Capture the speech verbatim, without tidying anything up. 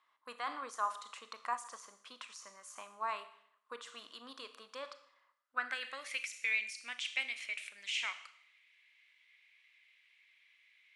We then resolved to treat Augustus and Peterson the same way, which we immediately did, when they both experienced much benefit from the shock.